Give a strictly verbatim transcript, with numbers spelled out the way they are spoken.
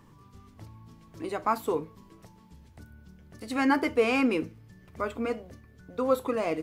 E já passou. Se tiver na T P M, pode comer duas colheres.